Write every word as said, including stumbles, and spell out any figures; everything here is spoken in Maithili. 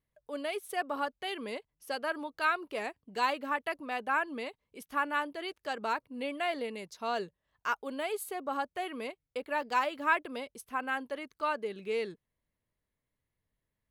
उन्नैस सए बहत्तरि मे सदरमुकामकेँ गाइघाटक मैदानमे स्थानान्तरित करबाक निर्णय लेने छल आ उन्नैस सए बहत्तरि मे एकरा गाइघाटमे स्थानान्तरित कऽ देल गेल।